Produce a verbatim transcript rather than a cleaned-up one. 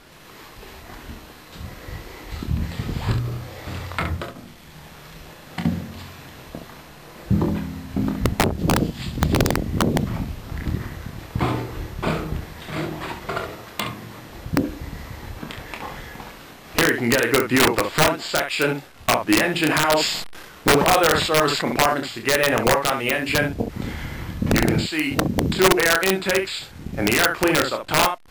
Here you can get a good view of the front section of the engine house with other service compartments to get in and work on the engine. You can see two air intakes and the air cleaners up top.